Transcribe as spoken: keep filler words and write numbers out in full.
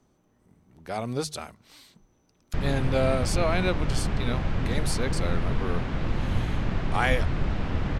got him this time. And uh, so I ended up with just, you know, game six, I remember I